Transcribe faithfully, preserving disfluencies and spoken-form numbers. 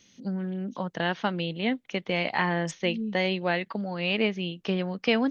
un- otra familia que te Sí, acepta igual como eres y que, qué